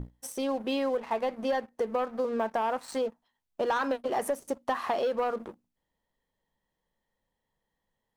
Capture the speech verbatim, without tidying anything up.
سي وبي والحاجات ديت برضو ما تعرفش العامل الاساسي بتاعها ايه برضو.